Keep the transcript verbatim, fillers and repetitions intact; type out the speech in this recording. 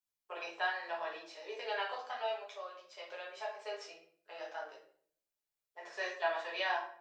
porque están los boliches. Viste que en la costa no hay mucho boliche, pero en Villa Gesell sí, hay bastante. Entonces la mayoría